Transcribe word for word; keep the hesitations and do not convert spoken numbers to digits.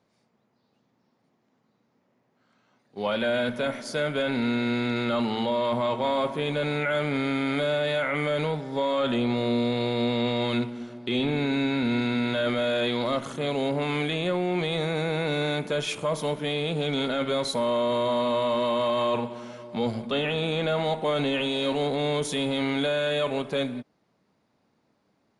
ولا تحسبن الله غافلا عما يعمل الظالمون إنما يؤخرهم ليوم تشخص فيه الأبصار مهطعين مقنعي رؤوسهم لا يرتد